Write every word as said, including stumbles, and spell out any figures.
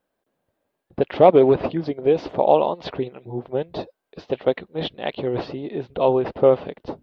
The trouble with using this for all on-screen movement is that recognition accuracy isn't always perfect.